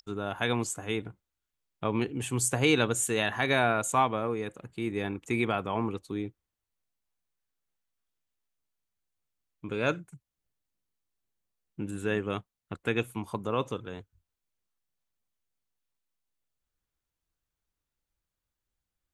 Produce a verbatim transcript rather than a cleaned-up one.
ده حاجة مستحيلة، او م... مش مستحيلة، بس يعني حاجة صعبة اوي اكيد، يعني بتيجي بعد عمر طويل. بجد؟ ازاي بقى؟ هتتاجر في مخدرات ولا ايه؟